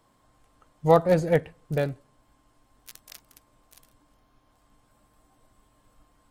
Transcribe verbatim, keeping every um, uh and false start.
What is it, then?